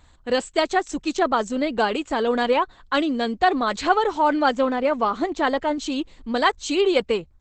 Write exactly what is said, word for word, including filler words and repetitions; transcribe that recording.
रस्त्याच्या चुकीच्या बाजूने गाडी चालवणाऱ्या आणि नंतर माझ्यावर हॉर्न वाजवणाऱ्या वाहनचालकांची मला चीड येते.